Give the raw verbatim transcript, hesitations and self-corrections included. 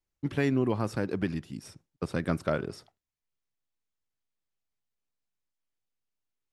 Gameplay, nur du hast halt Abilities, was halt ganz geil ist.